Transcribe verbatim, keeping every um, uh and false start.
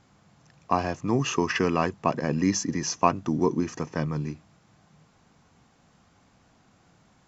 I have no social life but at least it is fun to work with the family